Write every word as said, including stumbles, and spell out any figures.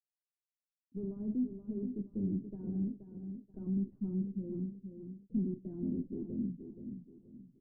The largest cave system in Sala, Gamantung Cave, can be found in this region.